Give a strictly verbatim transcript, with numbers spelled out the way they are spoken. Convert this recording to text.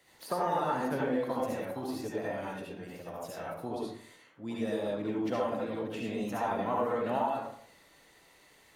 someone like Antonio Conte, of course, he's a better manager than Mikel Arteta. Of course, we'd, uh, we'd all jump at the opportunity to have him. I wrote an article